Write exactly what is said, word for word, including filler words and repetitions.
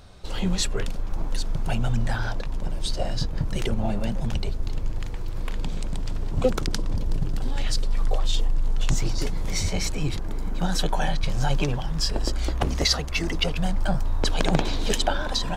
Why are you whispering? Because my mum and dad went upstairs. They don't know I went on the date. Good. I'm not asking you a question. See, this is it, Steve. You ask for questions, I give you answers. And you're this like purely judgmental. That's why I don't. You're as bad as her.